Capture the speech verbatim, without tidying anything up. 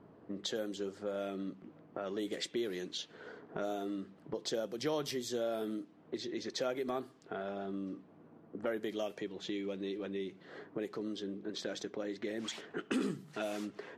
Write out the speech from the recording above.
in terms of um, uh, league experience. Um, but uh, but George is, um, is is a target man. Um, very big lad. People see when he when he when he comes and, and starts to play his games. um,